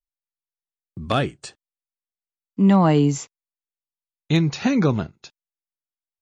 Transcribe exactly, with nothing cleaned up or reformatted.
Bite. Noise. Entanglement.